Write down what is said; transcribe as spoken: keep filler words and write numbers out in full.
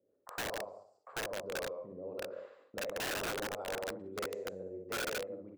cross cross the you know the like you listen every day, we